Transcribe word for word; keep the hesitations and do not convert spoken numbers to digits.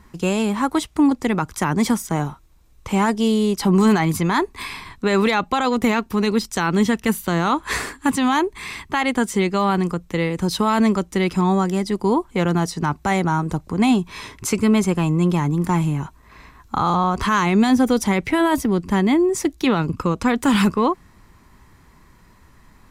이게 하고 싶은 것들을 막지 않으셨어요. 대학이 전부는 아니지만 왜 우리 아빠라고 대학 보내고 싶지 않으셨겠어요? 하지만 딸이 더 즐거워하는 것들을, 더 좋아하는 것들을 경험하게 해주고 열어놔준 아빠의 마음 덕분에 지금의 제가 있는 게 아닌가 해요. 어, 다 알면서도 잘 표현하지 못하는 숫기 많고 털털하고